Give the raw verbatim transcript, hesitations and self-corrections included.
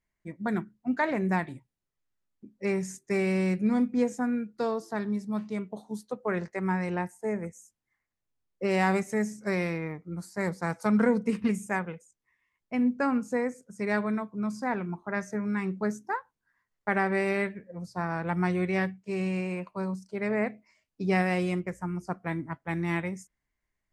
bueno, un calendario. Este, no empiezan todos al mismo tiempo justo por el tema de las sedes. Eh, a veces, eh, no sé, o sea, son reutilizables. Entonces, sería bueno, no sé, a lo mejor hacer una encuesta para ver, o sea, la mayoría qué juegos quiere ver y ya de ahí empezamos a, plan- a planear esto.